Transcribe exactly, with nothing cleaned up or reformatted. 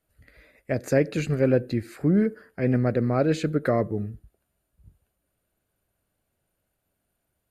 Er zeigte schon relativ früh eine mathematische Begabung.